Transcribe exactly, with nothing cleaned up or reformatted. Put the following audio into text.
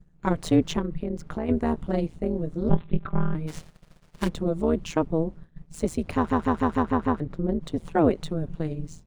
Our two champions claimed their plaything with lovely cries, and to avoid trouble, Sissy ca-ca-ca-ca-ca-ca-ca-gentleman to throw it to her, please.